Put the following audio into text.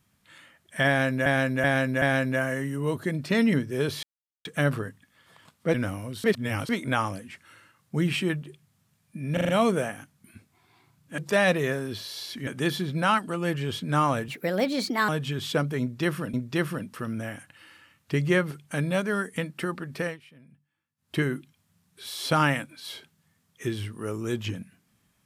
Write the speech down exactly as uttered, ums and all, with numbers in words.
And, and, and, and uh, you will continue this effort. But, you know, now, speak knowledge. We should know that. That is, you know, this is not religious knowledge. Religious knowledge is something different, different from that. To give another interpretation to science is religion.